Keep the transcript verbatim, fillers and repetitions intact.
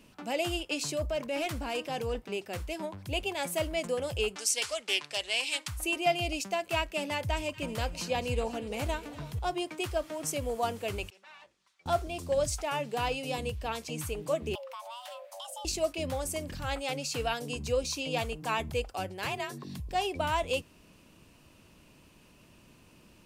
भले ही इस शो पर बहन भाई का रोल प्ले करते हों, लेकिन असल में दोनों एक दूसरे को डेट कर रहे हैं। सीरियल ये रिश्ता क्या कहलाता है कि नक्श यानी रोहन मेहरा अब युक्ति कपूर से मूव ऑन करने के बाद अपने को स्टार गायू यानी कांची सिंह को डेट कर रहे हैं। इसी शो के मोहसिन खान यानी शिवांगी जोशी यानी कार्तिक और नायरा कई बार एक